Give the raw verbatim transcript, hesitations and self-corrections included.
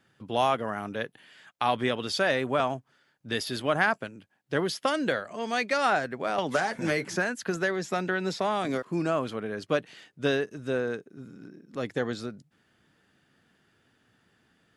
blog around it, I'll be able to say, well, this is what happened. There was thunder. Oh my God. Well, that makes sense because there was thunder in the song, or who knows what it is. But the, the, like there was a,